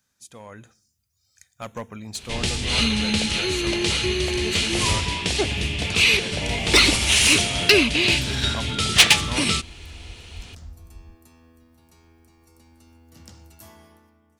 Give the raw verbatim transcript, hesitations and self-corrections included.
installed are properly installed or not.